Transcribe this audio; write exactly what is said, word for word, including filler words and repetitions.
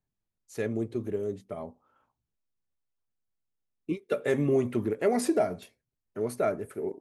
Se é muito grande e tal. Então, é muito grande. É uma cidade. É uma cidade.